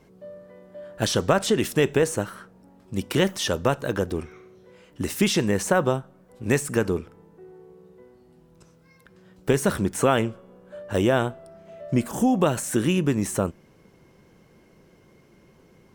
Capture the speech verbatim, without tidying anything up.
השבת שלפני פסח נקראת שבת הגדול, לפי שנעשה בה נס גדול. פסח מצרים היה מקחו בעשירי בניסן.